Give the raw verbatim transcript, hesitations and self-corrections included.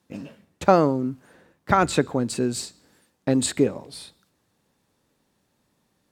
tone, consequences, and skills.